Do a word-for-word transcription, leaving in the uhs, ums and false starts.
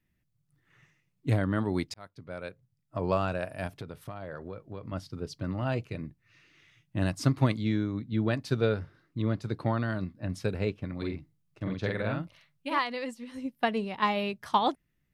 Yeah, I remember we talked about it a lot after the fire. What what must have this been like? And and at some point you you went to the you went to the corner and, and said, hey, can we can, can we check, check it out? out? Yeah, and it was really funny. I called